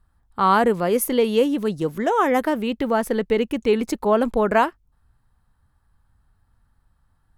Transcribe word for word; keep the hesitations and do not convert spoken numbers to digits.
ஆறு வயசுலயே இவ எவ்ளோ அழகா வீட்டு வாசல பெருக்கி தெளிச்சு கோலம் போடுறா.